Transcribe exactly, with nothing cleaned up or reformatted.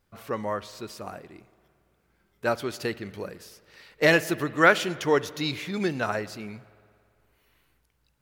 from our society. That's what's taking place. And it's the progression towards dehumanizing